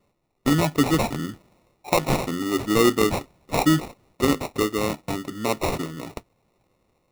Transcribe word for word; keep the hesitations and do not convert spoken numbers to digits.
In opposition, Hodgson was labelled a soup, dirt digger and a mud turner.